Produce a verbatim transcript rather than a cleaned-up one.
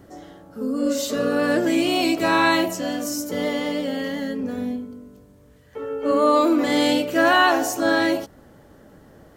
Who surely guides us day and night, will make us like